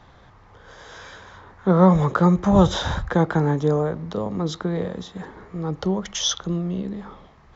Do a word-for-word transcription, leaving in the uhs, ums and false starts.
рома компот как она делает дом из грязи на творческом мире